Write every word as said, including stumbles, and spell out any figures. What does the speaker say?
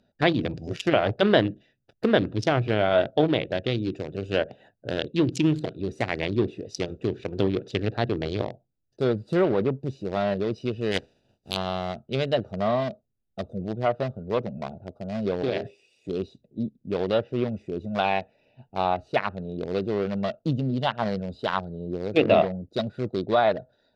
它已经不是了，根本根本不像是欧美的这一种，就是呃又惊悚又吓人又血腥，就什么都有。其实它就没有。对，其实我就不喜欢，尤其是啊、呃，因为那可能呃恐怖片分很多种吧，它可能有血腥，有的是用血腥来啊、呃、吓唬你，有的就是那么一惊一乍的那种吓唬你，有的是那种僵尸鬼怪的。